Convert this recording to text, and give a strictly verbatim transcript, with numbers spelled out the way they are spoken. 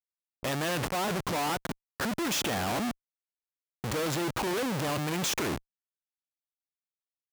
And then at five o'clock, Cooperstown does a parade down Main Street.